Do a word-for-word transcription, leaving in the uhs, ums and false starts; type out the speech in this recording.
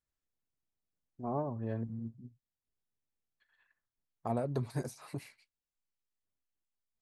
اه يعني على قد ما نقدر.